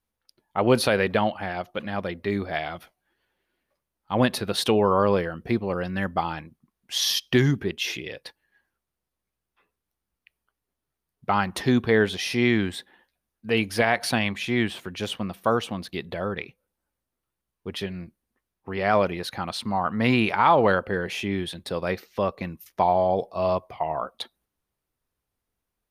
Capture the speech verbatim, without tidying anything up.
I would say they don't have, but now they do have. I went to the store earlier and people are in there buying stupid shit. Buying two pairs of shoes, the exact same shoes for just when the first ones get dirty, which in reality is kind of smart. Me, I'll wear a pair of shoes until they fucking fall apart.